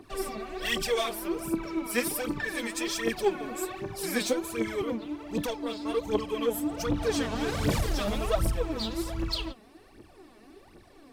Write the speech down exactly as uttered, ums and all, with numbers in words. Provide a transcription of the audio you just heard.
İyi ki varsınız. Siz sırf bizim için şehit oldunuz. Sizi çok seviyorum. Bu toprakları korudunuz. Çok teşekkür ederim. Canımız askerlerimiz.